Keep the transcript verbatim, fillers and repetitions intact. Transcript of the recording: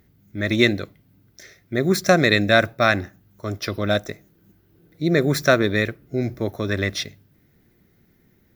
Meriendo. Me gusta merendar pan con chocolate y me gusta beber un poco de leche.